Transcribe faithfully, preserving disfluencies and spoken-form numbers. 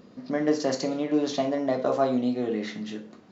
Commitment is testimony to the strength and depth of our unique relationship.